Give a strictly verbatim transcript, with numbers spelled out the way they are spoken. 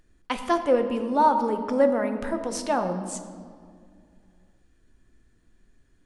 I thought they would be lovely, glimmering purple stones.